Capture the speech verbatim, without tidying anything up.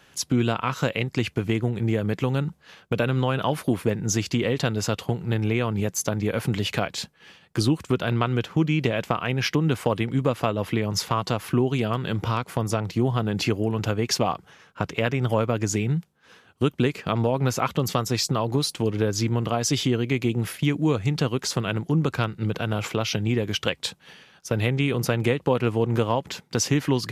Zbühle-Ache endlich Bewegung in die Ermittlungen? Mit einem neuen Aufruf wenden sich die Eltern des ertrunkenen Leon jetzt an die Öffentlichkeit. Gesucht wird ein Mann mit Hoodie, der etwa eine Stunde vor dem Überfall auf Leons Vater Florian im Park von Sankt Johann in Tirol unterwegs war. Hat er den Räuber gesehen? Rückblick: Am Morgen des achtundzwanzigsten August wurde der siebenunddreißigjährige gegen vier Uhr hinterrücks von einem Unbekannten mit einer Flasche niedergestreckt. Sein Handy und sein Geldbeutel wurden geraubt. Das hilflose